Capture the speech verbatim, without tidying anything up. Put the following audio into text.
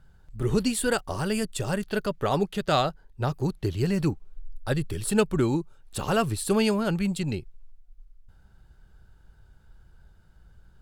బృహదీశ్వర ఆలయ చారిత్రక ప్రాముఖ్యత నాకు తెలియలేదు, అది తెలిసినప్పుడు చాలా విస్మయం అనిపించింది.